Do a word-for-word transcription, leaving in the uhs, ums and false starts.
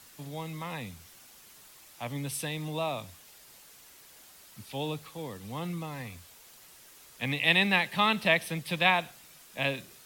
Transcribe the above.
of one mind, having the same love, in full accord, one mind. And, and in that context, and to that, uh,